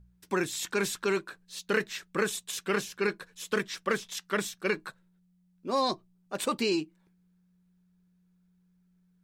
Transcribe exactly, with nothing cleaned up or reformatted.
Прыскрскрк, стрч, прыскрскрк, стрч, прыскрскрк. Ну, а что ты?